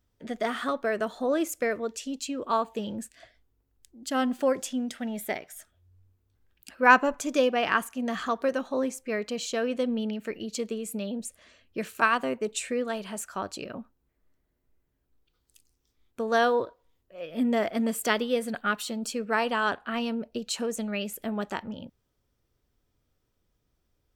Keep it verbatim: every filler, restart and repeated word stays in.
that the Helper, the Holy Spirit, will teach you all things. John fourteen twenty-six. Wrap up today by asking the Helper, the Holy Spirit, to show you the meaning for each of these names your Father, the true light, has called you. Below in the in the study is an option to write out, I am a chosen race, and what that means.